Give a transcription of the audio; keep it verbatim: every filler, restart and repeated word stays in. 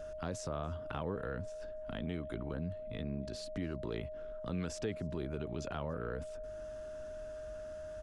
I saw our Earth. I knew, Goodwin, indisputably, unmistakably that it was our Earth.